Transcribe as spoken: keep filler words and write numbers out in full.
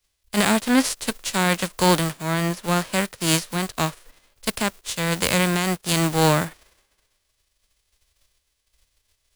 and Artemis took charge of Golden Horns while Heracles went off to capture the Erymanthean boar.